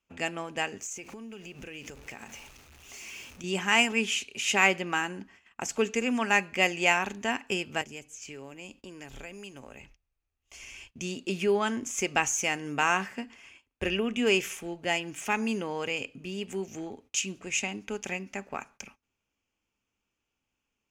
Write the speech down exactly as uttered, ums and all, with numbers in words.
dal secondo libro di Toccate. Di Heinrich Scheidemann ascolteremo la Gagliarda e variazione in Re minore. Di Johann Sebastian Bach, preludio e fuga in Fa minore B W V cinquecentotrentaquattro.